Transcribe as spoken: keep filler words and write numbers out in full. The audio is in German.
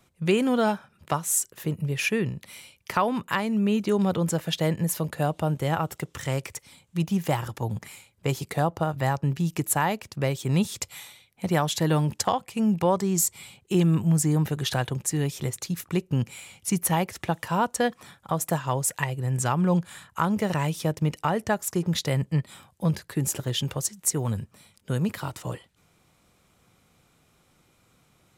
Wen oder was finden wir schön? Kaum ein Medium hat unser Verständnis von Körpern derart geprägt wie die Werbung. Welche Körper werden wie gezeigt, welche nicht? Ja, die Ausstellung Talking Bodies im Museum für Gestaltung Zürich lässt tief blicken. Sie zeigt Plakate aus der hauseigenen Sammlung, angereichert mit Alltagsgegenständen und künstlerischen Positionen. Noemi Gradvoll.